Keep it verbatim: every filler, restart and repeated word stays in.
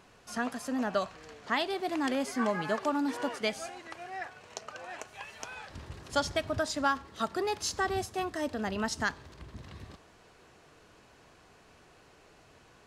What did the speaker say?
参加するなどハイレベルなレースも見どころの一つです。そして今年は白熱したレース展開となりました。